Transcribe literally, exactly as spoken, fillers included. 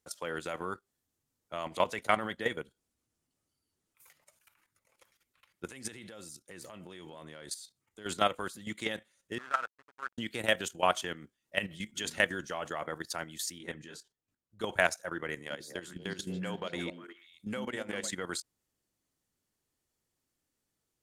best players ever. Um, so I'll take Connor McDavid. The things that he does is unbelievable on the ice. There's not a person you can't. There's not a person you can't have just watch him and you just have your jaw drop every time you see him just go past everybody in the ice. There's there's nobody nobody on the ice you've ever seen.